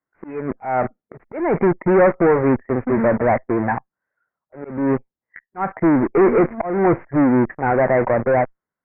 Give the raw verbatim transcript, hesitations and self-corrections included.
seen, uh, it's been I think three or four weeks since mm-hmm. we got the vaccine now. Maybe not three, it, it's almost three weeks now that I got the vaccine.